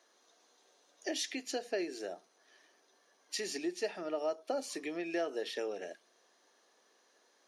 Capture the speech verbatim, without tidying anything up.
Acki-tt a Fayza, d tizlit i ḥemmleɣ aṭas segmi lliɣ d acawrar.